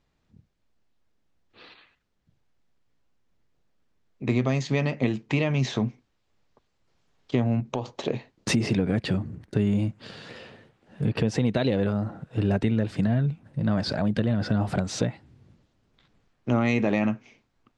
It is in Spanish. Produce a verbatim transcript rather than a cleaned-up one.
¿De qué país viene el tiramisú? Que es un postre. Sí, sí, lo cacho. Estoy. Es que pensé en Italia, pero en la tilde al final. eh, No me suena muy italiano, me suena más francés. No es italiano.